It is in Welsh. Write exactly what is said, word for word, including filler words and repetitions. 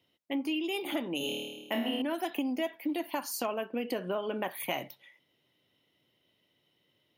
Yn dilyn hynny, ymunodd ag Undeb Cymdeithasol a Gwleidyddol y Merched.